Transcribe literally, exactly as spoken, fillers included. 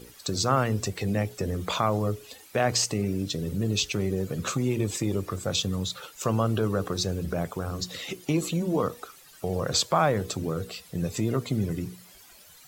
It's designed to connect and empower backstage and administrative and creative theater professionals from underrepresented backgrounds. If you work or aspire to work in the theater community,